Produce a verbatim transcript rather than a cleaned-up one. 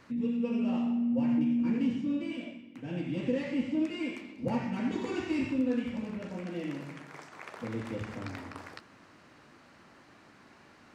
విరుద్ధంగా వాటిని ఖండిస్తుంది, దాన్ని వ్యతిరేకిస్తుంది, వాటిని అడ్డుకొని తీరుతుందని సందర్భంగా నేను తెలియజేస్తాను.